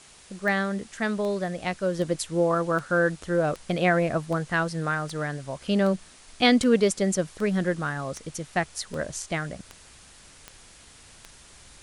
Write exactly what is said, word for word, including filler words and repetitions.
The ground trembled, and the echoes of its roar were heard throughout an area of one thousand miles around the volcano, and to a distance of three hundred miles, its effects were astounding.